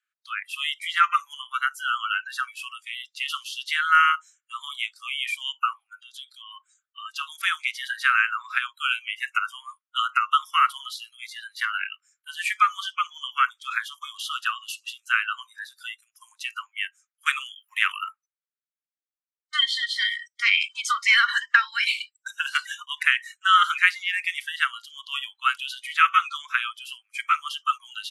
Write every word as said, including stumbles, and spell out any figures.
对，所以居家办公的话，它自然而然的像你说的，可以节省时间啦，然后也可以说把我们的这个呃交通费用给节省下来，然后还有个人每天打妆呃打扮化妆的时间都可以节省下来了。但是去办公室办公的话，你就还是会有社交的属性在，然后你还是可以跟朋友见到面，不会那么无聊啦。是是是，对，你总结得很到位。OK， 那很开心今天跟你分享了这么多有关就是居家办公，还有就是我们去办公室办公的